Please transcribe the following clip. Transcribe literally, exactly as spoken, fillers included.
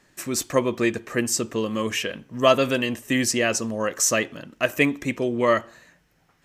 was probably the principal emotion rather than enthusiasm or excitement. I think people were